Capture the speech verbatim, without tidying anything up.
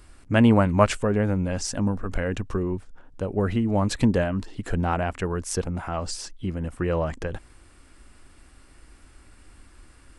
Many went much further than this and were prepared to prove that were he once condemned, he could not afterwards sit in the House, even if re-elected.